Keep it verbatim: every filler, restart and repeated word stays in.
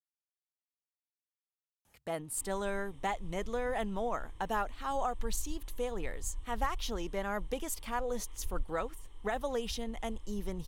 Ben Stiller, Bette Midler, and more about how our perceived failures have actually been our biggest catalysts for growth, revelation, and even